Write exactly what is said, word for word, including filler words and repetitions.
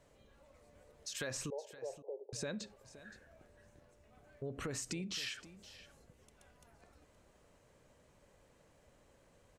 Stress loss, stress percent. More prestige.